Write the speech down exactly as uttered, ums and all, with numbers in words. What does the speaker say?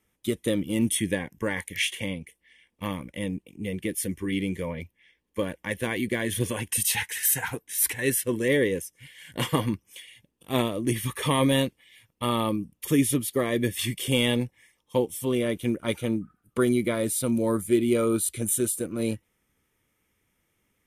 get them into that brackish tank um, and, and get some breeding going. But I thought you guys would like to check this out. This guy's hilarious. Um, uh, leave a comment. Um, please subscribe if you can. Hopefully I can, I can bring you guys some more videos consistently.